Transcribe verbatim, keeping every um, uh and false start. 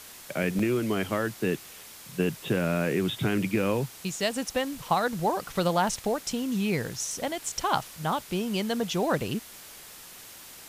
I knew in my heart that that uh, it was time to go. He says it's been hard work for the last fourteen years, and it's tough not being in the majority.